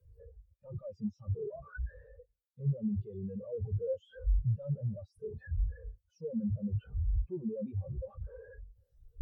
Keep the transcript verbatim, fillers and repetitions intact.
Takaisin Satulaan. Englanninkielinen alkuteos Done and Dusted. Suomentanut Tuulia Vihanko.